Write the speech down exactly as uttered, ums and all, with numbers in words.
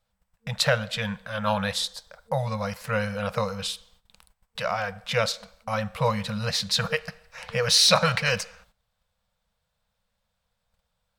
intelligent and honest all the way through, and I thought it was, I just, I implore you to listen to it. It was so good.